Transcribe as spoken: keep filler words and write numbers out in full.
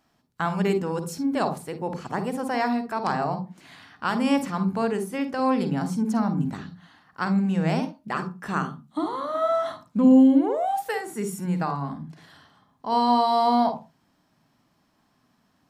아무래도 침대 없애고 바닥에서 자야 할까 봐요. 아내의 잠버릇을 떠올리며 신청합니다. 악뮤의 낙하. 너무 센스 있습니다. 어...